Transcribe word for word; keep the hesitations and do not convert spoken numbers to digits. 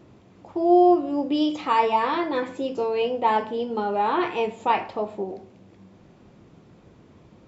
Kuih Ubi Kayu Nasi Goreng Daging Merah and Fried Tofu